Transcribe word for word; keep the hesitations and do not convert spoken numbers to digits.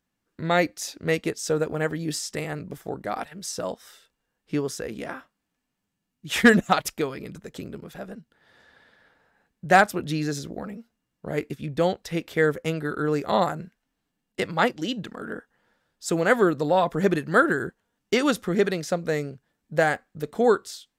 might make it so that whenever you stand before God himself, he will say, yeah, you're not going into the kingdom of heaven. That's what Jesus is warning, right? If you don't take care of anger early on, it might lead to murder. So whenever the law prohibited murder, it was prohibiting something that the courts